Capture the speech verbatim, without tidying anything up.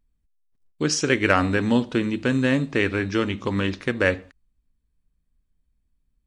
Può essere grande e molto indipendente in regioni come il Québec.